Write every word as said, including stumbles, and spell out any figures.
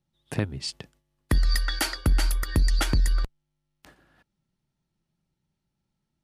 famished.